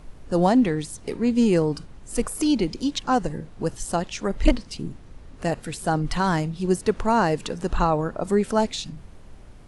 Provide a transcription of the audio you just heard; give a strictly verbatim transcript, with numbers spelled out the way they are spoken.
The wonders it revealed succeeded each other with such rapidity that for some time he was deprived of the power of reflection.